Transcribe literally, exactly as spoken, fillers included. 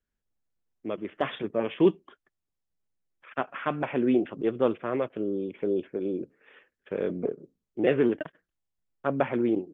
ما بيفتحش الباراشوت حبه حلوين، فبيفضل فاهمه في ال في ال في, ال في نازل لتحت حبه حلوين،